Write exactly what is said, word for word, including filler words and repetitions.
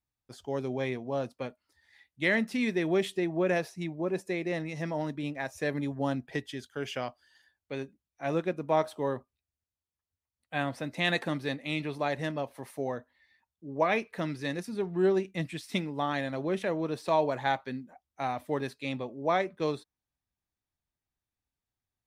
the score the way it was. But guarantee you, they wish they would have. He would have stayed in. Him only being at seventy-one pitches, Kershaw. But I look at the box score. Um, Santana comes in. Angels light him up for four. White comes in. This is a really interesting line, and I wish I would have saw what happened uh, for this game. But White goes